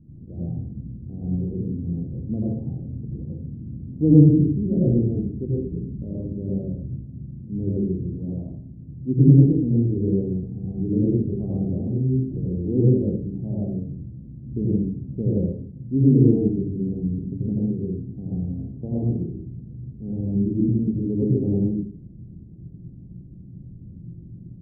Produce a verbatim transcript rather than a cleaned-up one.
much higher. Well, we should see that in the description of the murders as well. We can look at things that are um, related to causality, so words like because, since, so. These are the words that we in conjunctive uh, clauses, and we need to look at language